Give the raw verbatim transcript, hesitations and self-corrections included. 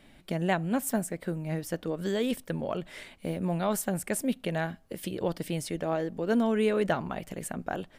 lämnat svenska kungahuset då via giftermål. Eh, många av svenska smyckena fi- återfinns ju idag i både Norge och i Danmark till exempel.